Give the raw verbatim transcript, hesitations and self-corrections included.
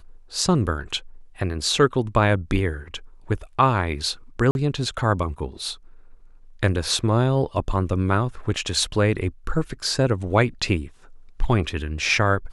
sunburnt and encircled by a beard, with eyes brilliant as carbuncles, and a smile upon the mouth which displayed a perfect set of white teeth, pointed and sharp